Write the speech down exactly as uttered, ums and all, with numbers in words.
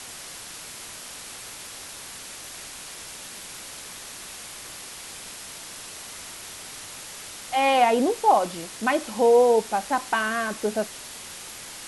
É, aí não pode. Mas roupa, sapato, essas